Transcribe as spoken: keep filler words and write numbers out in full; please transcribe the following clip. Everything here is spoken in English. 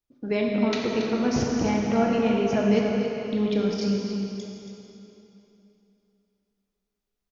went on to become a cantor in Elizabeth, New Jersey.